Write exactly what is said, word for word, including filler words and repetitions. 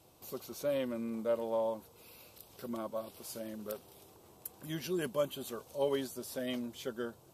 This looks the same, and that'll all come out about the same, but usually the bunches are always the same sugar.